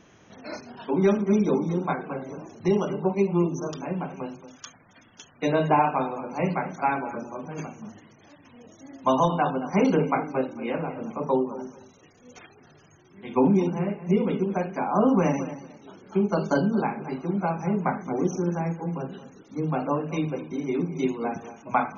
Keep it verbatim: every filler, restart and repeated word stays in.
Cũng giống ví dụ như mặt mình, nếu mà không có cái gương sao mình thấy mặt mình. Cho nên đa phần là mình thấy mặt ta mà mình không thấy mặt mình. Mà hôm nào mình thấy được mặt mình nghĩa là mình có tu rồi. Thì cũng như thế, nếu mà chúng ta trở về, chúng ta tĩnh lặng thì chúng ta thấy mặt mũi xưa nay của mình. Nhưng mà đôi khi mình chỉ hiểu chiều là mặt